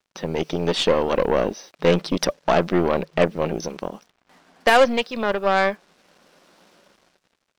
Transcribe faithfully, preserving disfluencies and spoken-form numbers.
to making the show what it was. Thank you to everyone, everyone who's involved. That was Nikki Motobar.